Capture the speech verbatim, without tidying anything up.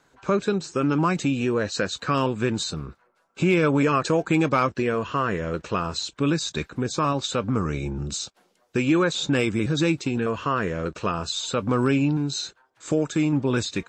potent than the mighty U S S Carl Vinson. Here we are talking about the Ohio-class ballistic missile submarines. The U S Navy has eighteen Ohio-class submarines, fourteen ballistic